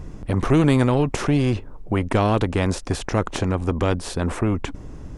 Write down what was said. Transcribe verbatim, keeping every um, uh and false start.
In pruning an old tree, we guard against destruction of the buds and fruit.